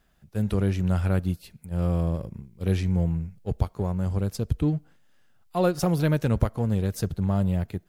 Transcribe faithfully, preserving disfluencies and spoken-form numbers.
tento režim nahradiť režimom opakovaného receptu. Ale samozrejme ten opakovaný recept má nejaké